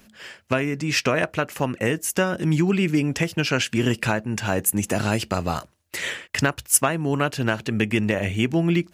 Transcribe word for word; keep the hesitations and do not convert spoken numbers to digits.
weil die Steuerplattform Elster im Juli wegen technischer Schwierigkeiten teils nicht erreichbar war. Knapp zwei Monate nach dem Beginn der Erhebung liegt